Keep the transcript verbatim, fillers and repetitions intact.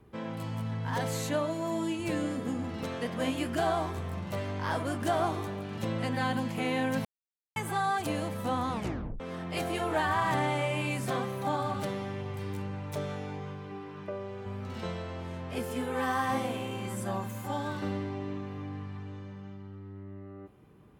I'll show you that where you go, I will go, and I don't care if I saw you fall, if you rise or fall, if you rise or fall.